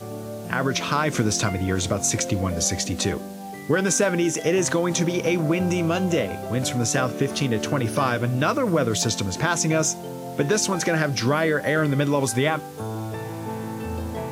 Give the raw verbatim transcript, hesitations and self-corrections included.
Average high for this time of the year is about sixty-one to sixty-two. We're in the seventies. It is going to be a windy Monday. Winds from the south fifteen to twenty-five. Another weather system is passing us, but this one's going to have drier air in the mid-levels of the atmosphere.